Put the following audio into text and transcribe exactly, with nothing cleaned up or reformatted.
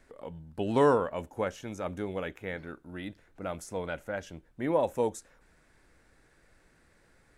a blur of questions. I'm doing what I can to read, but I'm slow in that fashion. Meanwhile, folks,